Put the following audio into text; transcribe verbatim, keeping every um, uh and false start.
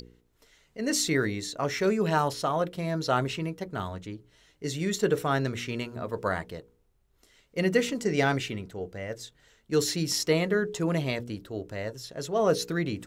In this series, I'll show you how SolidCAM's iMachining technology is used to define the machining of a bracket. In addition to the iMachining toolpaths, you'll see standard two and a half D toolpaths as well as three D